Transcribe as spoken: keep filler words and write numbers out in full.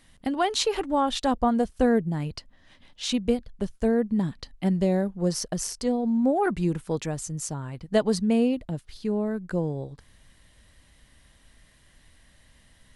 And when she had washed up on the third night, she bit the third nut, and there was a still more beautiful dress inside that was made of pure gold.